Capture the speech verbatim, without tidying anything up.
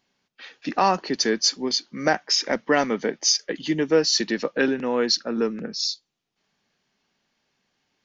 The architect was Max Abramovitz, a University of Illinois alumnus.